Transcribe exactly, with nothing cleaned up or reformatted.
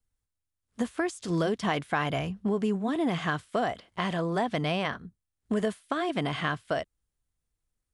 The first low tide Friday will be one and a half foot at eleven a m with a five and a half foot